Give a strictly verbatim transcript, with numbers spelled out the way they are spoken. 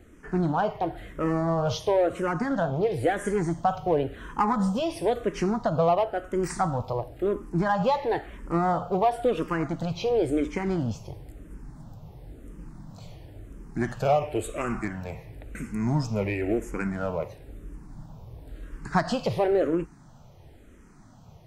понимает, там, э, что филодендрон нельзя срезать под корень. А вот здесь вот почему-то голова как-то не сработала. Ну, вероятно, э, у вас тоже по этой причине измельчали листья. Плектрантус ампельный. Нужно ли его формировать? Хотите, формируйте.